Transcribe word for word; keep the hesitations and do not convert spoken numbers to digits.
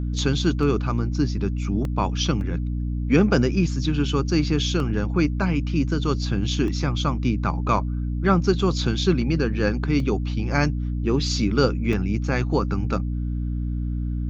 城市都有他们自己的主保圣人。原本的意思就是说，这些圣人会代替这座城市向上帝祷告，让这座城市里面的人可以有平安、有喜乐、远离灾祸等等。